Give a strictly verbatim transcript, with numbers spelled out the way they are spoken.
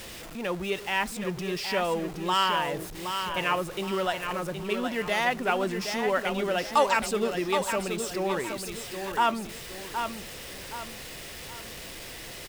you know, we had asked you, you know, to do the show live, live, and I was, and you were like, and I was like, maybe with your dad, because I wasn't sure, and you were like, oh, absolutely, we have so many stories. Um, um.